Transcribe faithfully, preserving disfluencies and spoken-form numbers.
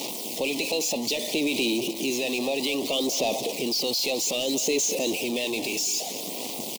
Political subjectivity is an emerging concept in social sciences and humanities.